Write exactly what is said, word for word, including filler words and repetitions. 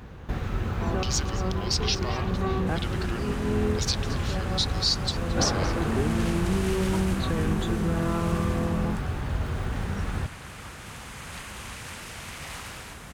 Diese werden ausgespart mit der Begründung, dass die Durchführungskosten zu hoch sind.